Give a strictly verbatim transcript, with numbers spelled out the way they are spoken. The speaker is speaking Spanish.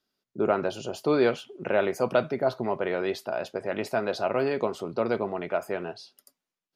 Durante sus estudios, realizó prácticas como periodista, especialista en desarrollo y consultor de comunicaciones.